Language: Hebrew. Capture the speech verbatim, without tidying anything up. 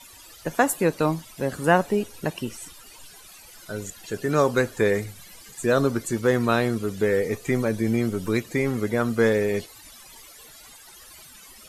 תפסתי אותו והחזרתי לכיס. אז שתינו הרבה תה, ציירנו בצבעי מים ובעטים עדינים ובריטים וגם ב...